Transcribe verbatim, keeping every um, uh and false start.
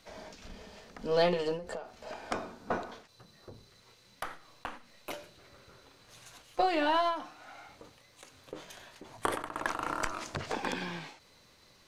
and landed in the cup. Booyah!